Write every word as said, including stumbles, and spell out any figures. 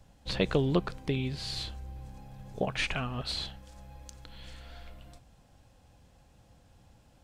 take a look at these watchtowers.